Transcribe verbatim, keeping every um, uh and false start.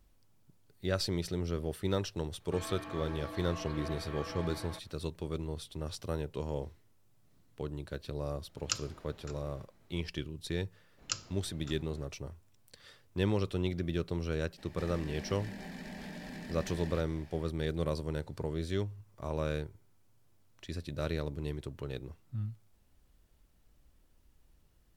Ja si myslím, že vo finančnom sprostredkovaní a finančnom biznese vo všeobecnosti tá zodpovednosť na strane toho podnikateľa, sprostredkovateľa, inštitúcie musí byť jednoznačná. Nemôže to nikdy byť o tom, že ja ti tu predám niečo, za čo zoberiem povedzme jednorazovo nejakú províziu, ale či sa ti darí, alebo nie, mi to úplne jedno. Hmm.